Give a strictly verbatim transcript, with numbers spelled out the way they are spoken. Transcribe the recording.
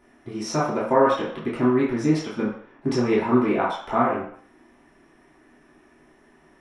and he suffered the forester to become repossessed of them until he had humbly asked pardon.